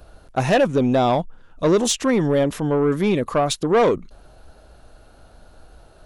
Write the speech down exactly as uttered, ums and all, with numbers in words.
Ahead of them now, a little stream ran from a ravine across the road.